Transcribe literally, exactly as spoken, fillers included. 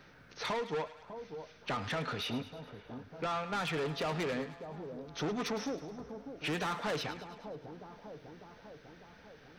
操作掌上可行，让纳税人交费人足不出户，直达快享。